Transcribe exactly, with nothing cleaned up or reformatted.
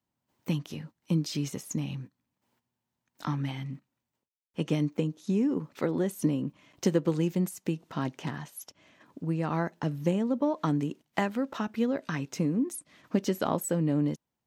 Thank you in Jesus' name. Amen. Again, thank you for listening to the Believe and Speak podcast. We are available on the ever popular iTunes, which is also known as